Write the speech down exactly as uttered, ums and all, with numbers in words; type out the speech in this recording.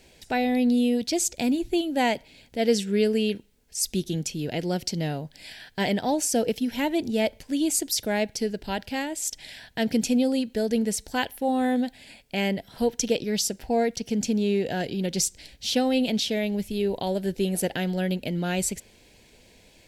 inspiring you, just anything that that is really speaking to you. I'd love to know. Uh, and also, if you haven't yet, please subscribe to the podcast. I'm continually building this platform and hope to get your support to continue, uh, you know, just showing and sharing with you all of the things that I'm learning in my success.